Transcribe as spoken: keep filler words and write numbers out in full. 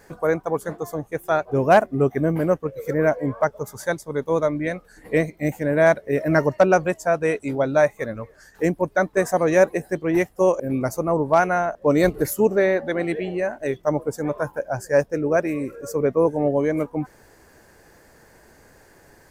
El cuarenta por ciento son jefas de hogar, lo que no es menor porque genera impacto social, sobre todo también en, en generar, eh, en acortar las brechas de igualdad de género. Es importante desarrollar este proyecto en la zona urbana poniente sur de, de Melipilla. Eh, estamos creciendo hasta este, hacia este lugar y, y sobre todo como gobierno